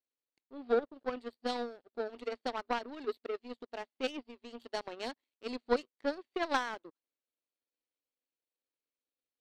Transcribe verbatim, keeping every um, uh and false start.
Um voo com condição, com direção a Guarulhos, previsto para seis e vinte da manhã, ele foi cancelado.